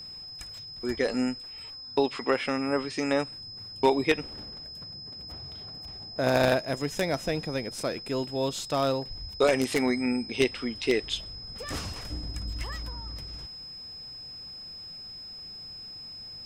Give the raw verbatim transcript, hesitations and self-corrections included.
We're getting full progression and everything now. What are we hitting? Uh, everything, I think. I think it's like a Guild Wars style. But anything we can hit, we hit.